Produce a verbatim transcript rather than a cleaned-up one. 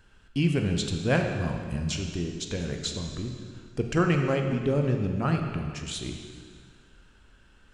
Even as to that, Mom, answered the ecstatic Slumpy. The turning might be done in the night, don't you see?